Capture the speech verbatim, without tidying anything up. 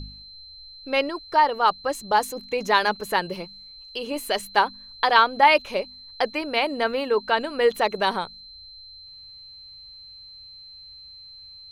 ਮੈਨੂੰ ਘਰ ਵਾਪਸ ਬੱਸ ਉੱਤੇ ਜਾਣਾ ਪਸੰਦ ਹੈ। ਇਹ ਸਸਤਾ, ਆਰਾਮਦਾਇਕ ਹੈ ਅਤੇ ਮੈਂ ਨਵੇਂ ਲੋਕਾਂ ਨੂੰ ਮਿਲ ਸਕਦਾ ਹਾਂ।